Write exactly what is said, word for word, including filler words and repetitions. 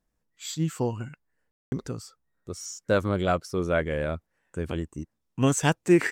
Skifahren. Stimmt das? Das darf man, glaube ich, so sagen, ja. Definitiv. Was hat dich